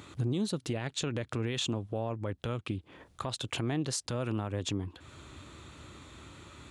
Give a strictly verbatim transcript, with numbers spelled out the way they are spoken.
The news of the actual declaration of war by Turkey caused a tremendous stir in our regiment.